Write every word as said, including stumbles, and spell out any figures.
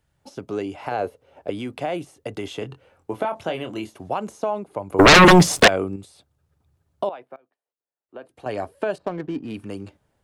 possibly has a U K edition without playing at least one song from the Rolling Stones. Alright folks, let's play our first song of the evening.